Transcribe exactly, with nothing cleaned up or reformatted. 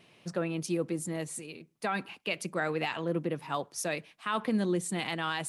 going into your business don't get to grow without a little bit of help. So how can the listener and I